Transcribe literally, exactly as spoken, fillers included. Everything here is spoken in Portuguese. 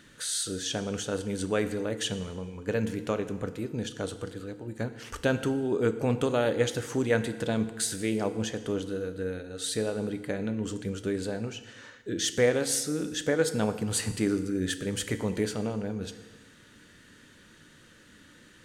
que se chama nos Estados Unidos wave election, é uma grande vitória de um partido, neste caso o Partido Republicano. Portanto, com toda esta fúria anti-Trump que se vê em alguns setores da sociedade americana nos últimos dois anos, espera-se, espera-se não aqui no sentido de esperemos que aconteça ou não, não é? Mas